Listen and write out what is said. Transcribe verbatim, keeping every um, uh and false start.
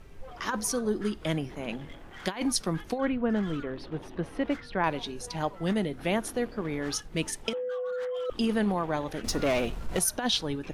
Absolutely anything. Guidance from forty women leaders with specific strategies to help women advance their careers makes it even more relevant today, especially with the